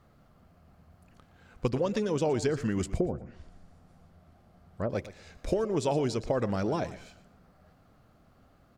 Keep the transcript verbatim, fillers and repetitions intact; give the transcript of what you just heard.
But the one thing that was always there for me was porn. Right? Like, porn was always a part of my life.